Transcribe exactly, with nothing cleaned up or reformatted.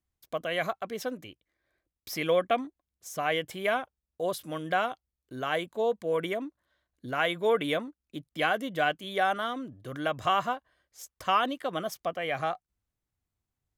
वनस्पतयः अपि सन्ति, प्सिलोटम्, सायथिया, ओस्मुण्डा, लाइकोपोडियम्, लाइगोडियम् इत्यादिजातीयानां दुर्लभाः स्थानिकवनस्पतयः।